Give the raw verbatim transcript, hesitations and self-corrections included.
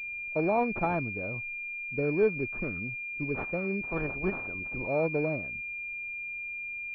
A long time ago, there lived a king who was famed for his wisdom through all the land.